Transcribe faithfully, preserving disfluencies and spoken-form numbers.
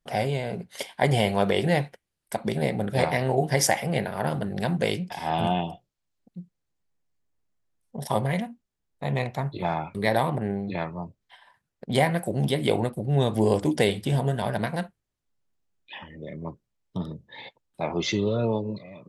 thể ờ, ở nhà hàng ngoài biển đó em, cặp biển này mình có thể Dạ. ăn uống hải sản này nọ đó, mình ngắm biển, mình À. thoải mái lắm, phải an tâm. Dạ. Mình ra đó mình Dạ vâng. giá nó cũng giá dụ nó cũng ờ, vừa túi tiền chứ không đến nỗi là mắc lắm. À, dạ vâng. Ừ. Tại hồi xưa